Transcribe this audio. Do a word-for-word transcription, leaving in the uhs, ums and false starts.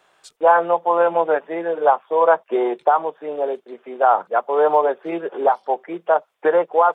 Ya no podemos decir las horas que estamos sin electricidad. Ya podemos decir las poquitas tres, cuatro